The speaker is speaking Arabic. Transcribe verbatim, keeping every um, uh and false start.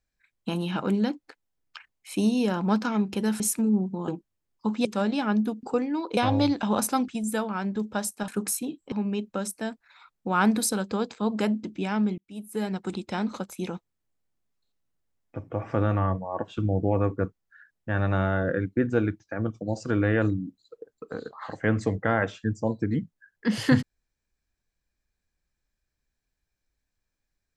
يعني هقولك، في مطعم كده اسمه كوبي ايطالي، عنده كله اه. يعمل، هو اصلا بيتزا وعنده باستا فروكسي هوم ميد باستا وعنده سلطات، فهو بجد بيعمل بيتزا نابوليتان خطيرة. طب تحفة، ده أنا ما أعرفش الموضوع ده بجد. يعني أنا البيتزا اللي بتتعمل في مصر اللي هي ال- حرفيا سمكها عشرين سم دي.